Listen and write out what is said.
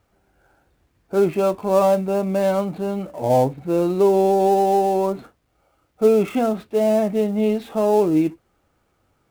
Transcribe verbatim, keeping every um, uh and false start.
Who shall climb the mountain of the Lord? Who shall stand in his holy